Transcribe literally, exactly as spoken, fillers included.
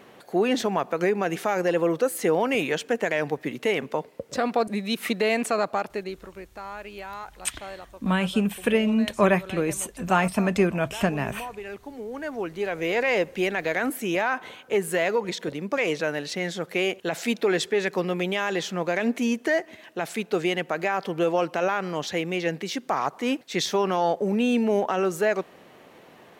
Qui insomma prima di fare delle valutazioni io aspetterei un po' più di tempo. C'è un po' di diffidenza da parte dei proprietari a lasciare la propria Mae hi'n ffrind o'r eglwys ddaeth am y diwrnod llynedd. Immobile al comune vuol dire avere piena garanzia e zero rischio d'impresa, nel senso che l'affitto e le spese condominiali sono garantite, l'affitto viene pagato due volte all'anno, sei mesi anticipati, ci sono un I M U allo zero